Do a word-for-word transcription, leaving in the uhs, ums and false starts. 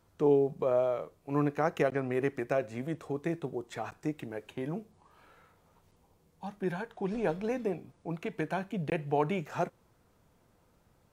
तो आ, उन्होंने कहा कि अगर मेरे पिता जीवित होते तो वो चाहते कि मैं खेलूं। और विराट कोहली अगले दिन उनके पिता की डेड बॉडी घर